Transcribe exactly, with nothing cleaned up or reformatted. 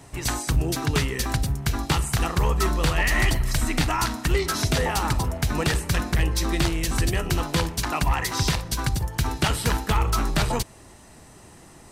и смуглые, а здоровье было, эх, всегда отличное. Мне стаканчик неизменно был товарищ. Даже в картах, даже в...